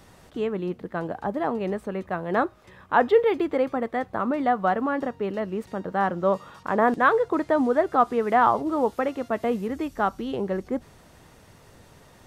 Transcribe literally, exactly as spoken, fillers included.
வெளியிட்டிருக்காங்க. அதில் அவங்க என்ன சொல்லியிருக்காங்கன்னா, அர்ஜுன் ரெட்டி திரைப்படத்தை தமிழில் வருமான்ற பேரில் ரிலீஸ் பண்ணுறதா இருந்தோம். ஆனால் நாங்கள் கொடுத்த முதல் காப்பியை விட அவங்க ஒப்படைக்கப்பட்ட இறுதி காப்பி எங்களுக்கு